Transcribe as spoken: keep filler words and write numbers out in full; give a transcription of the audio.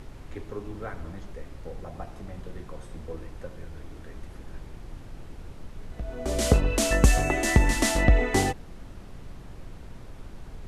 che produrranno nel tempo l'abbattimento dei costi bolletta per gli utenti finali.